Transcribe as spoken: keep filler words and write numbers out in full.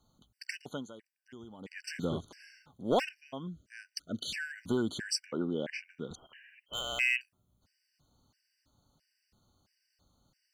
things I really want to get to. One of them, I'm very curious about your reaction to this.